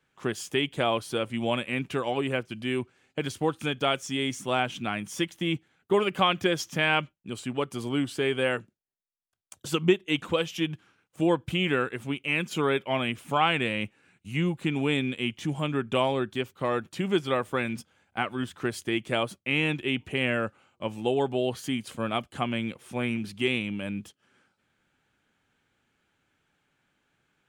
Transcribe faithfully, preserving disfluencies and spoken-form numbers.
Chris Steakhouse. Uh, if you want to enter, all you have to do, head to sportsnet.ca slash 960. Go to the contest tab. You'll see what does Lou say there. Submit a question for Peter. If we answer it on a Friday, you can win a two hundred dollars gift card to visit our friends at Ruth's Chris Steakhouse and a pair of lower bowl seats for an upcoming Flames game. And